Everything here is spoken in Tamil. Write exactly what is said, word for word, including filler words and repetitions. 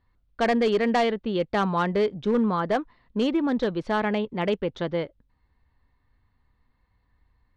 கடந்த இரண்டாயிரத்தி எட்டாம் ஆண்டு ஜூன் மாதம் நீதிமன்ற விசாரணை நடைபெற்றது.